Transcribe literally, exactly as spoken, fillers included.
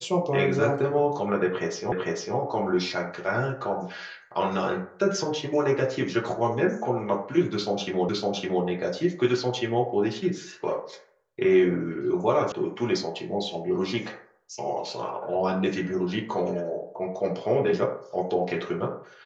par exemple. Exactement, comme la dépression, dépression, comme le chagrin, comme on a un tas de sentiments négatifs. Je crois même qu'on a plus de sentiments, de sentiments négatifs que de sentiments positifs, quoi. Et euh, voilà, tous tous les sentiments sont biologiques, sont, sont- ont un effet biologique qu'on qu'on comprend déjà en tant qu'être humain.